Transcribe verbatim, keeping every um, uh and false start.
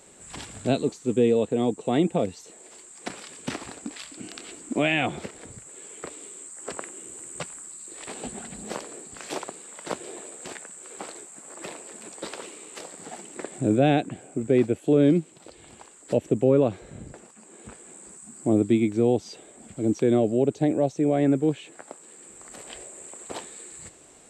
That looks to be like an old claim post. Wow. And that would be the flume off the boiler. One of the big exhausts. I can see an old water tank rusting away in the bush.